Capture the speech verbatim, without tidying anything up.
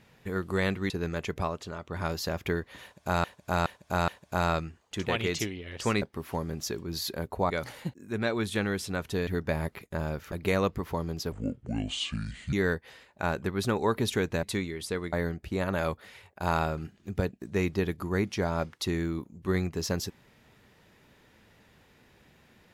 her grand return to the Metropolitan Opera House after uh, uh, uh, um, two decades, years. twenty performance. It was uh, quite ago. The Met was generous enough to her back uh, for a gala performance of What We'll See Here. Uh, there was no orchestra at that two years. There were choir and piano, um, but they did a great job to bring the sense of